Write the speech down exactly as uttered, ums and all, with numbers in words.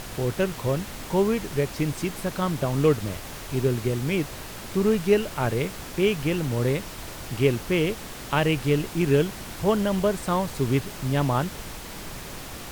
ᱯᱳᱨᱴᱟᱞ ᱠᱷᱚᱱ covid vaccine ᱥᱤᱫ ᱥᱟᱠᱟᱢ ᱰᱟᱣᱩᱱᱞᱳᱰ ᱢᱮ ᱤᱨᱟᱹᱞ ᱜᱮᱞ ᱢᱤᱫ, ᱛᱩᱨᱩᱭᱜᱮᱞ ᱟᱨᱮ, ᱯᱮᱜᱮᱞ ᱢᱚᱲᱮ, ᱜᱮᱞᱯᱮ, ᱟᱨᱮᱜᱮᱞ ᱤᱨᱟᱹᱞ ᱯᱷᱚᱱ ᱱᱚᱢᱵᱚᱨ ᱥᱟᱣ ᱥᱩᱵᱤᱫᱷ ᱧᱟᱢᱟᱱ